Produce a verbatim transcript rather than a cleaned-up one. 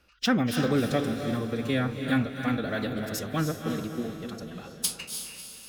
Chama amefunga goli la tatu linalopelekea Yanga kupanda daraja hadi nafasi ya kwanza kwenye ligi kuu ya Tanzania Bara.